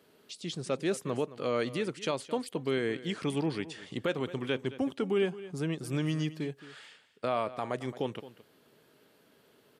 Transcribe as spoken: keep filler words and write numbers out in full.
Частично, соответственно, вот э, идея заключалась в том, чтобы их разоружить. И поэтому эти наблюдательные пункты были знаменитые. Э, там один контур